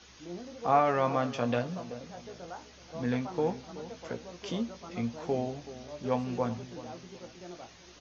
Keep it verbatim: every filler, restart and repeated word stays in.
R. Ramachandran, Milenko, Trekkie, and Ko Yong Wan.